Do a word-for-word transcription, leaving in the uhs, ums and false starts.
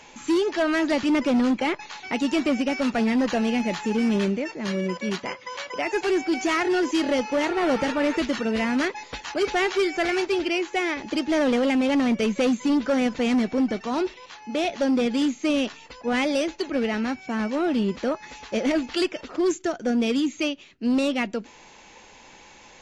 Cinco, más latino que nunca. Aquí quien te sigue acompañando, tu amiga Hatsiri Méndez, la muñequita. Gracias por escucharnos y recuerda votar por este tu programa. Muy fácil, solamente ingresa a doble u doble u doble u punto la mega noventa y seis punto cinco f m punto com. Ve donde dice cuál es tu programa favorito. Le das clic justo donde dice Mega Top.